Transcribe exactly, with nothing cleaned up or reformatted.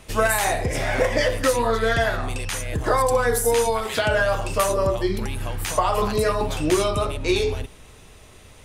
Right. It's going down. Conway Boy, shout out to Solo D. Follow me on Twitter, it